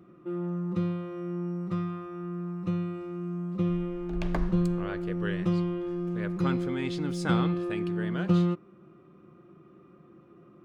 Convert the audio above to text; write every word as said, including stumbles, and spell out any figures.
Okay, brilliant. We have confirmation of sound. Thank you very much.